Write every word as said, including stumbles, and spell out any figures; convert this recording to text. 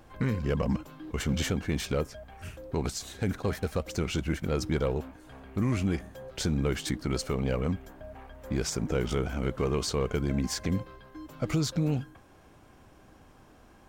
Ja mam osiemdziesiąt pięć lat, wobec czego w tym życiu się nazbierało różnych czynności, które spełniałem. Jestem także wykładowcą akademickim, a przede wszystkim